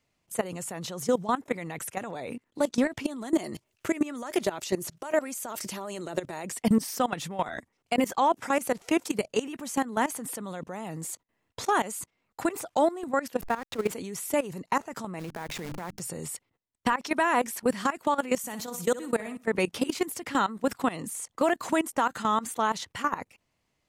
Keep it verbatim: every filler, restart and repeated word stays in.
Setting essentials you'll want for your next getaway, like European linen, premium luggage options, buttery soft Italian leather bags, and so much more. And it's all priced at fifty to eighty percent less than similar brands. Plus, Quince only works with factories that use safe and ethical manufacturing practices. Pack your bags with high-quality essentials you'll be wearing for vacations to come with Quince. Go to quince.com slash pack